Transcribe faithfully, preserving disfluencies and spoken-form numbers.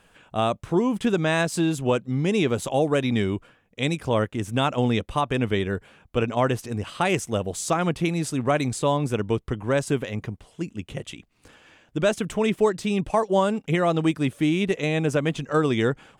uh, prove to the masses what many of us already knew. Annie Clark is not only a pop innovator, but an artist in the highest level, simultaneously writing songs that are both progressive and completely catchy. The Best of twenty fourteen, Part one, here on the weekly feed. And as I mentioned earlier,